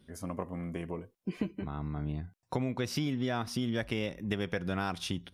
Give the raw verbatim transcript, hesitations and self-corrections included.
che sono proprio un debole. Mamma mia. Comunque Silvia, Silvia che deve perdonarci